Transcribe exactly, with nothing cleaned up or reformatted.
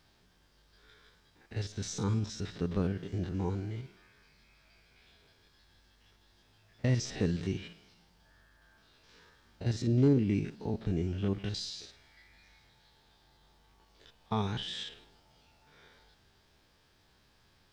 as the songs of the bird in the morning, as healthy as a newly opening lotus, are